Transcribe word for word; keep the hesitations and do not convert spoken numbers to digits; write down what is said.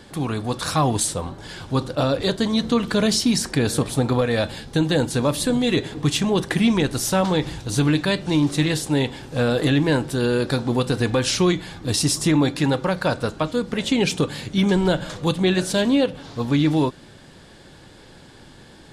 Вот хаосом. Вот а, это не только российская, собственно говоря, тенденция. Во всем мире, почему вот Крими это самый завлекательный, интересный э, элемент э, как бы вот этой большой э, системы кинопроката. По той причине, что именно вот милиционер в его